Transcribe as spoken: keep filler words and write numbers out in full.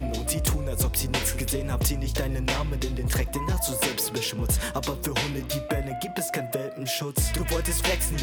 Und sie tun, als ob sie nichts gesehen, habt sie nicht deinen Namen in den Dreck, den hast du selbst beschmutzt. Aber für Hunde, die bellen, gibt es keinen Welpenschutz. Du wolltest flexen,